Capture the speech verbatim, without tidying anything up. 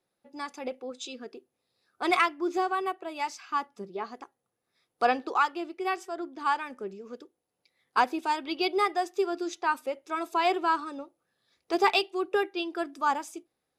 ઘટના સ્થળે પહોંચી હતી અને આગ બુઝાવવાના પ્રયાસ હાથ ધર્યા હતા, પરંતુ આગે વિકરાળ સ્વરૂપ ધારણ કર્યું હતું. આથી ફાયર બ્રિગેડના દસ થી વધુ સ્ટાફે ત્રણ ફાયર વાહનો તથા એક વોટર ટેન્કર દ્વારા